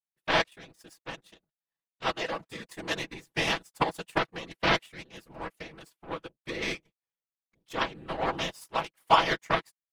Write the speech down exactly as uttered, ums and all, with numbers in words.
manufacturing suspension. Now, they don't do too many of these bands. Tulsa Truck Manufacturing is more famous for the big, ginormous, like, fire trucks